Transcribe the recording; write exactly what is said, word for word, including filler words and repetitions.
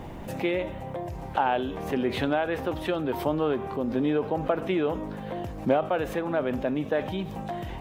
Es que al seleccionar esta opción de fondo de contenido compartido, me va a aparecer una ventanita aquí.